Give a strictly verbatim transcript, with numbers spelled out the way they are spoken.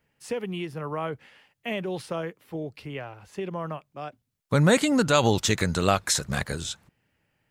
seven years in a row, and also for Kia. See you tomorrow night. Bye. When making the double chicken deluxe at Macca's,